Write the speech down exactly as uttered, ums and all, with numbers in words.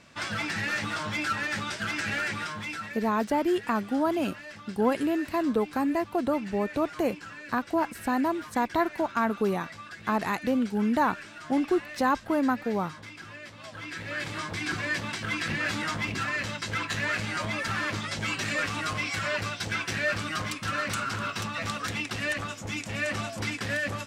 ᱨᱟᱡᱽᱟᱹᱨᱤ ᱟᱹᱜᱩᱣᱟᱹᱱᱮ ᱜᱚᱡ ᱞᱮᱱᱠᱷᱟᱱ ᱫᱚᱠᱟᱱᱫᱟᱨ ᱠᱚᱫᱚ ᱵᱚᱛᱚᱨ ᱛᱮ ᱟᱠᱚᱣᱟᱜ ᱥᱟᱱᱟᱢ ᱥᱟᱴᱟᱨ ᱠᱚ ᱟᱬᱜᱚᱭᱟ ᱟᱨ ᱟᱡᱨᱮᱱ ᱜᱩᱱᱰᱟᱹ ᱩᱱᱠᱩ ᱪᱟᱯ ᱠᱚ ᱮᱢᱟ ᱠᱚᱣᱟ ᱾